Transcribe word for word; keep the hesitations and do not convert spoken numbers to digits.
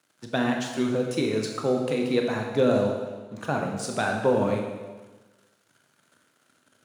Badge, through her tears, called Katie a bad girl and Clarence a bad boy.